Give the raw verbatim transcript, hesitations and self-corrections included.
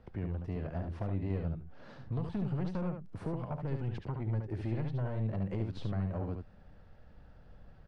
experimenteren en valideren. Mocht u hem gemist hebben, vorige aflevering sprak ik met Vires Nine en Evert Semijn over het